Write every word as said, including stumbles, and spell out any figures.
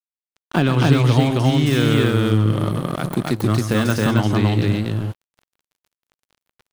Alors, j'ai Alors, grandi, grandi euh, à côté de Vincennes, à Saint-Mandé.